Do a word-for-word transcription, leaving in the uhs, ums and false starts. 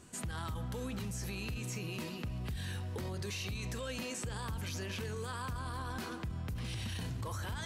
На обойнім світі у душі твоїй завжди жила кохання.